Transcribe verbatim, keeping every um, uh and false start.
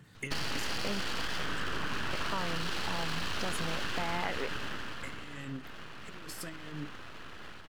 It kind, um, doesn't it? There. And he was saying